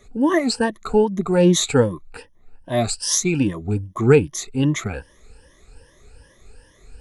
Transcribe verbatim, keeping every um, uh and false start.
Why is that called the grey stroke? Asked Celia with great interest.